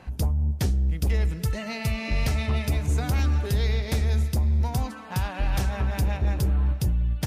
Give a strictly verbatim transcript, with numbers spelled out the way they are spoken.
Keep giving thanks and praise most high.